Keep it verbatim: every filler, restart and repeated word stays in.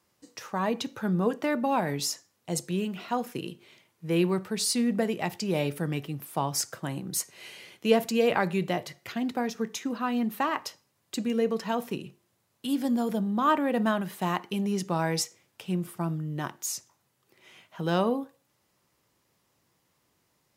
tried to promote their bars as being healthy, they were pursued by the F D A for making false claims. The F D A argued that Kind bars were too high in fat to be labeled healthy, even though the moderate amount of fat in these bars came from nuts. Hello?